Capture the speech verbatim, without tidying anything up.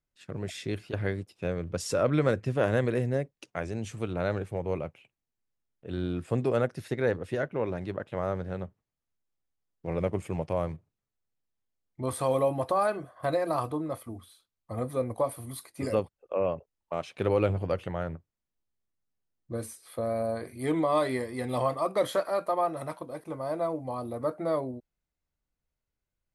شرم الشيخ في حاجات تتعمل، بس قبل ما نتفق هنعمل ايه هناك عايزين نشوف اللي هنعمل ايه في موضوع الاكل. الفندق هناك تفتكر هيبقى فيه اكل ولا هنجيب اكل معانا من هنا ولا ناكل في المطاعم؟ بص، هو لو مطاعم هنقلع هدومنا فلوس، هنفضل نقع في فلوس كتير قوي. بالظبط اه. عشان كده بقول لك ناخد اكل معانا. بس ف يا اما اه ي- يعني لو هنأجر شقة طبعا هناخد اكل معانا ومعلباتنا و...